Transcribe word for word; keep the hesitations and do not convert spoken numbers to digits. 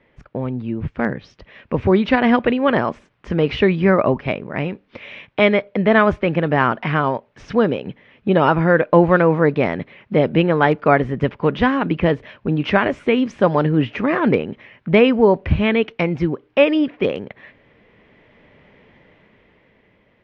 on you first before you try to help anyone else to make sure you're okay, right? And, and then I was thinking about how swimming, you know, I've heard over and over again that being a lifeguard is a difficult job because when you try to save someone who's drowning, they will panic and do anything